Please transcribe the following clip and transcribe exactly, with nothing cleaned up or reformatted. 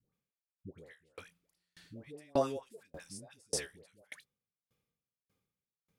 Who cares, really? Maintain the level of fitness necessary to effectively